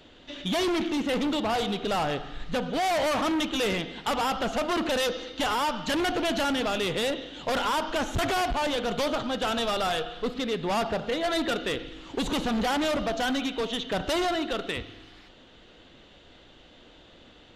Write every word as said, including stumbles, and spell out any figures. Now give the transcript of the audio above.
यही मिट्टी से हिंदू भाई निकला है। जब वो और हम निकले हैं, अब आप तसव्वुर करें कि आप जन्नत में जाने वाले हैं और आपका सगा भाई अगर दोज़ख में जाने वाला है, उसके लिए दुआ करते या नहीं करते? उसको समझाने और बचाने की कोशिश करते या नहीं करते?